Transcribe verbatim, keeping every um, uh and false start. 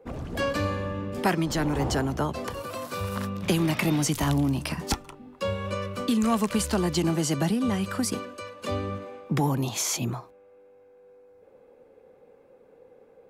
Parmigiano Reggiano D O P e una cremosità unica. Il nuovo pesto alla genovese Barilla è così. Buonissimo.